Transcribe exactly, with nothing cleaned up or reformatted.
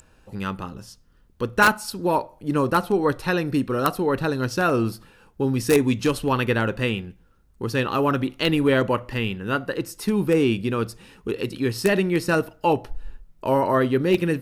Buckingham Palace. But that's what, you know, that's what we're telling people, or that's what we're telling ourselves when we say we just want to get out of pain. We're saying, I want to be anywhere but pain. And that it's too vague, you know, it's it, you're setting yourself up, or, or you're making it